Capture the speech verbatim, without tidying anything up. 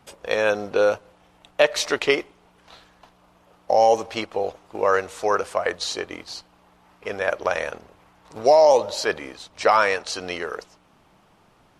and uh, extricate all the people who are in fortified cities in that land. Walled cities, giants in the earth.